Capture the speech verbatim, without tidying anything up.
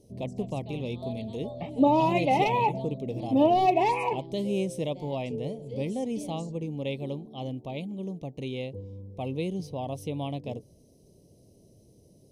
கட்டுப்பாட்டில் வைக்கும் என்று ஆராய்ச்சியாளர்கள் குறிப்பிடுகிறார்கள். அத்தகைய சிறப்பு வாய்ந்த வெள்ளரி சாகுபடி முறைகளும் அதன் பயன்களும் பற்றிய பல்வேறு சுவாரஸ்யமான கருத்து